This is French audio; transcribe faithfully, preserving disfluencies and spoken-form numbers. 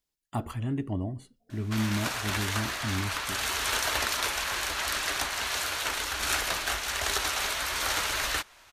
Après l'indépendance, le monument redevient une mosquée.